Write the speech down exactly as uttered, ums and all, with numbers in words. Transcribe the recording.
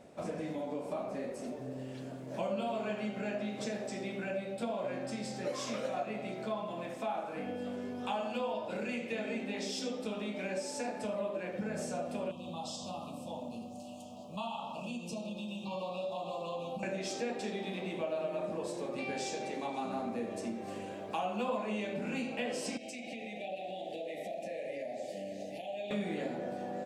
Di modo fateti onore di bredicetti di breditore tiste cipa ridi comune fadri allo ride ride sciutto di gressetto rodre pressatori di mascani fondi ma rita di di molole molole predistecce di di di valare la prosto di bescetti mamanandetti allori e bri e siti che di valamondo di fateria alleluia.